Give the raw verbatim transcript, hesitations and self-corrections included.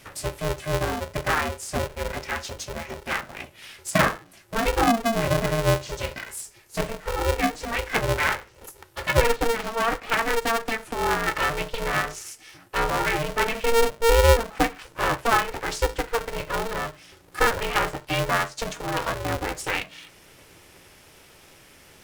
to filter out the guides so you can attach it to your head that way. So let me go over what I'm going to do this. So if you come over here to my cutting mat, look at it, there's a lot of patterns out there for uh, making masks uh, already, but if you're needing a quick uh, find, our sister company, Ona, currently has a mask tutorial on their website.